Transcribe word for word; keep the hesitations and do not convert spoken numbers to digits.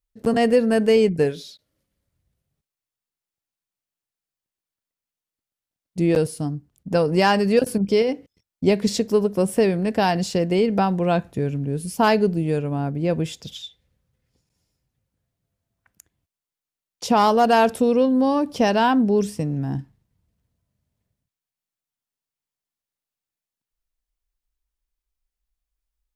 Nedir ne değildir diyorsun. Do- Yani diyorsun ki yakışıklılıkla sevimlilik aynı şey değil. Ben Burak diyorum diyorsun. Saygı duyuyorum abi. Yapıştır. Çağlar Ertuğrul mu? Kerem Bürsin mi?